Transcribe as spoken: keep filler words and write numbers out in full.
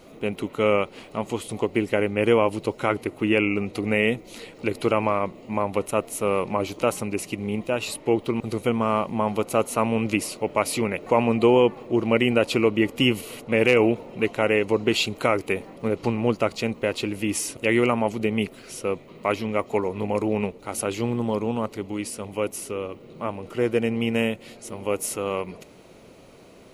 pentru că am fost un copil care mereu a avut o carte cu el în turnee. Lectura m-a, m-a învățat să m-a ajutat să-mi deschid mintea și sportul, într-un fel, m-a, m-a învățat să am un vis, o pasiune. Cu amândouă urmărind acel obiectiv mereu de care vorbesc și în carte, unde pun mult accent pe acel vis. Iar eu l-am avut de mic, să ajung acolo, numărul unu. Ca să ajung numărul unu a trebuit să învăț să am încredere în mine, să învăț să